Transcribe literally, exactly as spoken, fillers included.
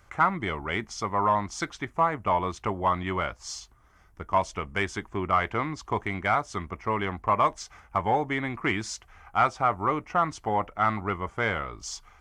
cambio rates of around sixty-five dollars to one U S. The cost of basic food items, cooking gas, and petroleum products have all been increased, as have road transport and river fares.